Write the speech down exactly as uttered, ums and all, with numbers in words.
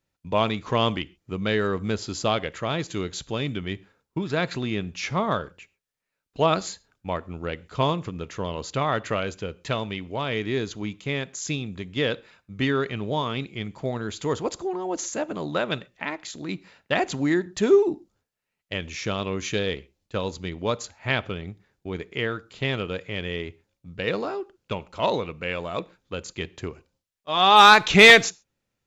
Bonnie Crombie, the mayor of Mississauga, tries to explain to me who's actually in charge. Plus, Martin Regg-Cohn from the Toronto Star tries to tell me why it is we can't seem to get beer and wine in corner stores. What's going on with seven eleven? Actually, that's weird too. And Sean O'Shea tells me what's happening with Air Canada and a bailout? Don't call it a bailout. Let's get to it. Oh, I can't